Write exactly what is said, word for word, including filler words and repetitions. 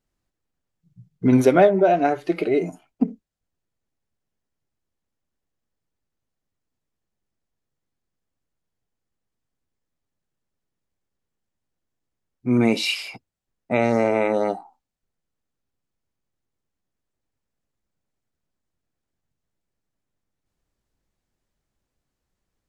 من زمان بقى انا هفتكر ايه. ماشي. آه